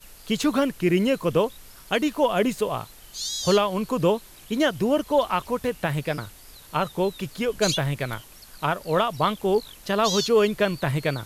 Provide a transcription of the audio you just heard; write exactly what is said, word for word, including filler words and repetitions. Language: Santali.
ᱠᱤᱪᱷᱩᱜᱟᱱ ᱠᱤᱨᱤᱧᱤᱭᱟᱹ ᱠᱚᱫᱚ ᱟᱹᱰᱤ ᱠᱚ ᱟᱹᱲᱤᱥᱚᱜᱼᱟ ᱾ ᱦᱚᱞᱟ ᱩᱱᱠᱩ ᱫᱚ ᱤᱧᱟᱹᱜ ᱫᱩᱣᱟᱹᱨ ᱠᱚ ᱟᱠᱳᱴ ᱮᱫ ᱛᱟᱦᱮᱸ ᱠᱟᱱᱟ ᱟᱨ ᱠᱚ ᱠᱤᱠᱭᱟᱹᱜ ᱠᱟᱱ ᱛᱟᱦᱮᱸ ᱠᱟᱱᱟ ᱟᱨ ᱚᱲᱟᱜ ᱵᱟᱝ ᱠᱚ ᱪᱟᱞᱟᱣ ᱦᱚᱪᱚ ᱟᱹᱧ ᱠᱟᱱ ᱛᱟᱦᱮᱸ ᱠᱟᱱᱟ ᱾